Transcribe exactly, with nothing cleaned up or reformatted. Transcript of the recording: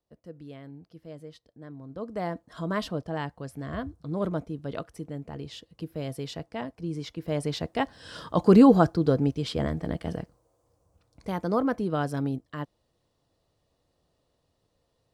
több ilyen kifejezést nem mondok, de ha máshol találkoznál a normatív vagy akcidentális kifejezésekkel, krízis kifejezésekkel, akkor jó, ha tudod, mit is jelentenek ezek. Tehát a normatíva az, ami át